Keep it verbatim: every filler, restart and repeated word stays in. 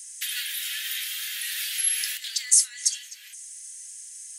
Jaiswal जी।